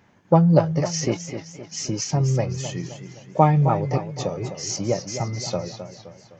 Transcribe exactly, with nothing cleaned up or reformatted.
溫良的舌是生命樹，乖謬的嘴使人心碎